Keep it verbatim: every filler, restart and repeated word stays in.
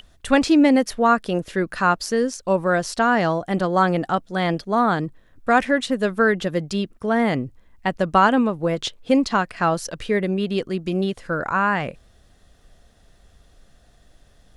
Twenty minutes walking through copses, over a stile, and along an upland lawn brought her to the verge of a deep glen, at the bottom of which Hintock House appeared immediately beneath her eye.